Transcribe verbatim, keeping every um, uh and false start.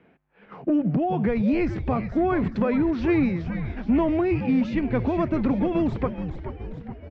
У Бога есть покой в твою жизнь, но мы ищем какого-то другого успокоения.